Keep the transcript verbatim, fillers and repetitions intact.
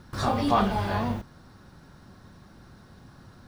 เขาผิดแล้ว